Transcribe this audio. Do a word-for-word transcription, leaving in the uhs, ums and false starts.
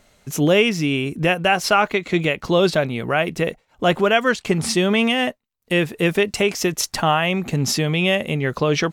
it's lazy, that, that socket could get closed on you, right? To, like whatever's consuming it, if if it takes its time consuming it in your closure